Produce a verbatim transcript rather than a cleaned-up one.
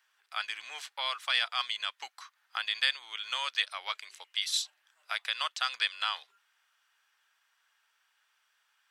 and remove all firearm in Apuk, and then we will know they are working for peace. I cannot thank them now.